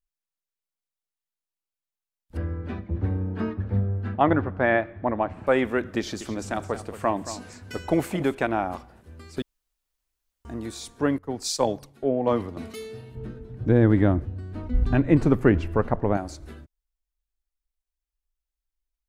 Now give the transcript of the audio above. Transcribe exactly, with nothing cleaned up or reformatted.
I'm going to prepare one of my favorite dishes from the southwest of France, the confit de canard. So, and you sprinkle salt all over them. There we go. And into the fridge for a couple of hours.